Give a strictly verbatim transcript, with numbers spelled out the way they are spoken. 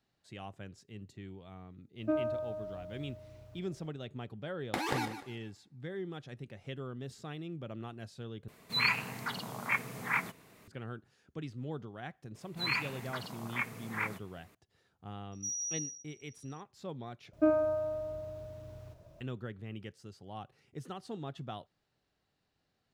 the offense into um, in, into overdrive. I mean, even somebody like Michael Barrios is very much, I think, a hit or a miss signing, but I'm not necessarily it's going to hurt. But he's more direct, and sometimes the L A Galaxy need to be more direct. Um, and it, it's not so much. I know Greg Vanney gets this a lot. It's not so much about